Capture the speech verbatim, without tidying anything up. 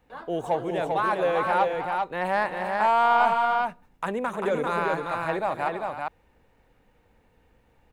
โอ้ขอบคุณอย่างมากเลยครับนะฮะอันนี้มาคนเดียวหรือมากับใครหรือเปล่าครับ